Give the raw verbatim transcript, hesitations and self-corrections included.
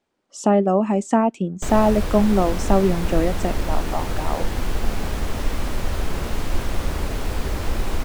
細佬喺沙田沙瀝公路收養左一隻流浪狗